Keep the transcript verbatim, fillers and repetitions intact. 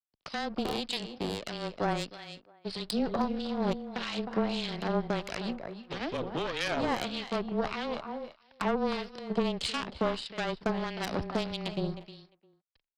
called the agency and was like, he's like, you owe me like five grand. I was like, are you, are you, oh, boy, yeah. Yeah, and he's like, well, I, I was getting catfished by someone that was claiming to be